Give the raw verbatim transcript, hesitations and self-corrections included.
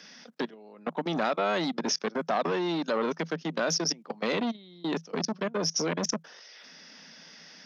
pero no comí nada y me desperté tarde y la verdad es que fue al gimnasio sin comer y estoy sufriendo, estoy en esto.